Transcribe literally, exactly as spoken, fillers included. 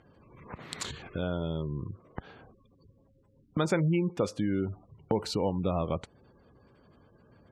Um, men sen hintas det ju också om det här att